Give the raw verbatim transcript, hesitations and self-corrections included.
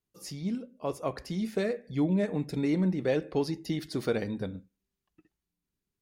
Das Ziel, als aktive, junge Unternehmen die Welt positiv zu verändern.